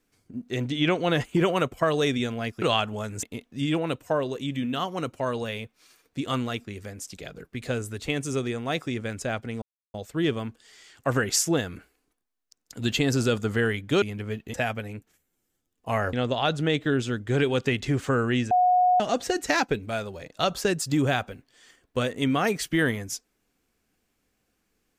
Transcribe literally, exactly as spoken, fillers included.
And you don't want to you don't want to parlay the unlikely odd ones. You don't want to parlay you do not want to parlay the unlikely events together, because the chances of the unlikely events happening, all three of them, are very slim. The chances of the very good individuals happening are, you know, the odds makers are good at what they do for a reason. Now, upsets happen, by the way. Upsets do happen. But in my experience,